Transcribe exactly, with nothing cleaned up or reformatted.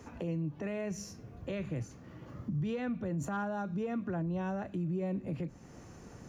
en tres ejes, bien pensada, bien planeada y bien ejecutada.